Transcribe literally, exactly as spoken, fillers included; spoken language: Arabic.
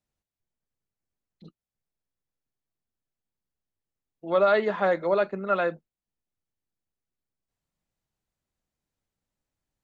ولا اي حاجه، ولا كاننا لعب.